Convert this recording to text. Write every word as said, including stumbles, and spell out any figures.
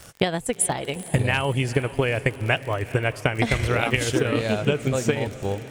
Yeah, that's exciting. And yeah. now he's going to play, I think, MetLife the next time he comes around here. Sure, so yeah. that's insane. Like